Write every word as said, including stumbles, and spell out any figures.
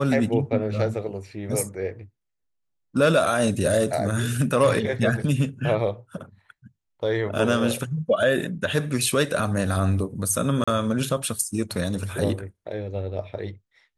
ولا بحبه، بيديك فانا مش عايز اغلط فيه بس. برضه يعني. لا لا، عادي عادي ما عادي. انت رأيك يعني. اه. طيب انا مش و- بحبه عادي، بحب شوية اعمال عنده، بس انا ما ماليش دعوه بشخصيته يعني في الحقيقة. فاهمك، ايوه، لا لا حقيقي.